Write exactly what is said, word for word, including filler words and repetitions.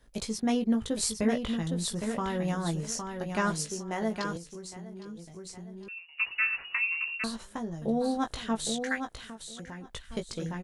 It is made not of spirit homes with fiery eyes, a ghastly melody. Our fellows, all that have strength without pity.